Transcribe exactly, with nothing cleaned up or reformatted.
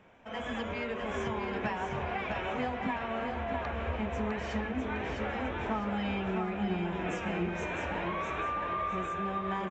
This is a beautiful song about willpower, intuition, following your inner landscapes. There's no matter